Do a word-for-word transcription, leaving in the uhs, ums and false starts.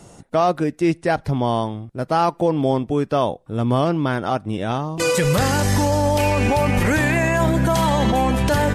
ก็คือจีจับทมองและตาโกนโมนปุยโตละเมินมันอดเหนียวจะมาโกนโมนเรียงก็โมนตัก